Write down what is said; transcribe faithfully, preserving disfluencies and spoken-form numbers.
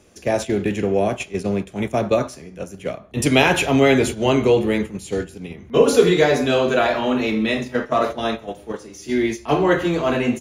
Casio digital watch is only twenty-five bucks and it does the job. And to match, I'm wearing this one gold ring from Serge Denim. Most of you guys know that I own a men's hair product line called Forte Series. I'm working on an